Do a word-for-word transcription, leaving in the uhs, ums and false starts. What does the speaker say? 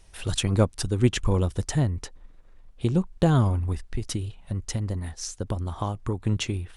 Fluttering up to the ridgepole of the tent, he looked down with pity and tenderness upon the heartbroken chief.